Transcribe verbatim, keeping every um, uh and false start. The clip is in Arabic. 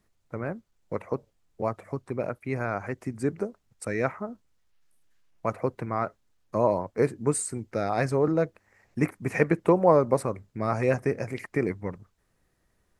تمام. وهتحط وهتحط بقى فيها حتة زبدة تسيحها. وهتحط مع اه إيه، بص انت عايز اقول لك، ليك بتحب التوم ولا البصل؟ ما هي هت- هتختلف برضه.